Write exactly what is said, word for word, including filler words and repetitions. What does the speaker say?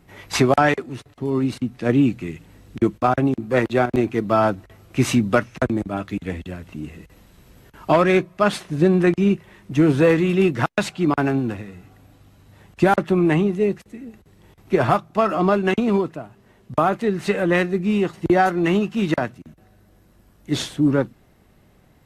सिवाय उस थोड़ी सी तरी के जो पानी बह जाने के बाद किसी बर्तन में बाकी रह जाती है, और एक पस्त जिंदगी जो जहरीली घास की मानंद है। क्या तुम नहीं देखते कि हक पर अमल नहीं होता, बातिल से अलहदगी इख्तियार नहीं की जाती? इस सूरत